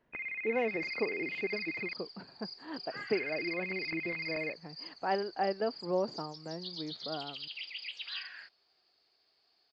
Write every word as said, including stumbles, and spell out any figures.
Even if it's cooked, it shouldn't be too cooked. Like steak, right? You want it medium rare, that kind. But I I love raw salmon with um